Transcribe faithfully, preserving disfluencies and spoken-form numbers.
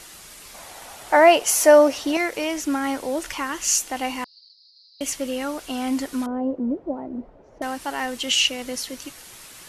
Alright, so here is my old cast that I have in this video and my new one. So I thought I would just share this with you.